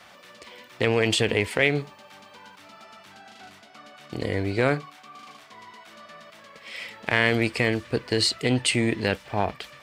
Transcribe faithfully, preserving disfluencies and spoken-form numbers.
Then we'll insert a frame. There we go. And we can put this into that part.